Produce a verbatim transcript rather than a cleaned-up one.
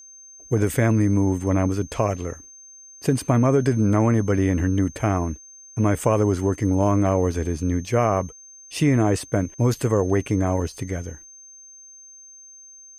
where the family moved when I was a toddler. Since my mother didn't know anybody in her new town, and my father was working long hours at his new job, she and I spent most of our waking hours together.